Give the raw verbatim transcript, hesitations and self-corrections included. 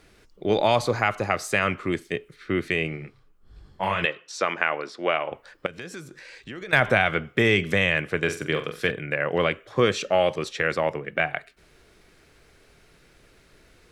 we'll also have to have soundproofing on it somehow as well. But this is, you're going to have to have a big van for this to be able to fit in there, or like push all those chairs all the way back.